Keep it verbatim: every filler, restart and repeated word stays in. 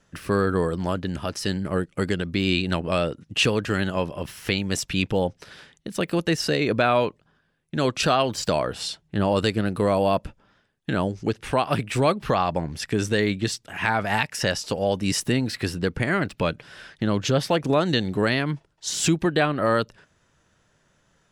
Bedford or in London Hudson are, are going to be, you know, uh, children of, of famous people. It's like what they say about, you know, child stars. You know, are they going to grow up, you know, with pro- like drug problems because they just have access to all these things because of their parents? But, you know, just like London, Graham, super down to earth,